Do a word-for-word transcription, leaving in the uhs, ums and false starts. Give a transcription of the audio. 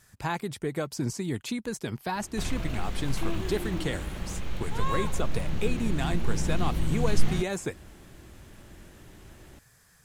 Package pickups and see your cheapest and fastest shipping options from different carriers. With the rates up to eighty-nine percent off U S P S and